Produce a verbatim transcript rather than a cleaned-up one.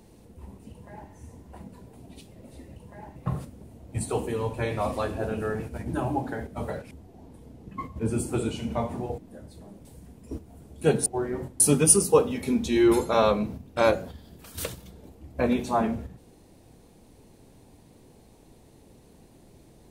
You still feel okay? Not lightheaded or anything? No, I'm okay. Okay. Is this position comfortable? Yeah, it's fine. Good. For you? So this is what you can do um, at any time.